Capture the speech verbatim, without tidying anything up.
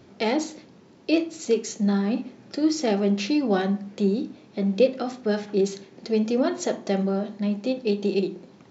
S eight six nine two seven three one T and date of birth is twenty-one September nineteen eighty-eight.